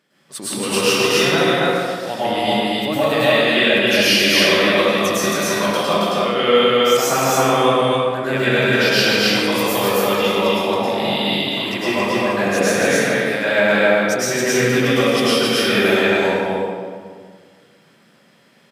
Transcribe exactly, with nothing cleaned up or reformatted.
Az utolsó élet, ami van egy jelentőség, hogy a cicet kaptak. Számomra nem jelentősen sem az a fajta, amit itt rendeztek, de szerintem a tudatos többségében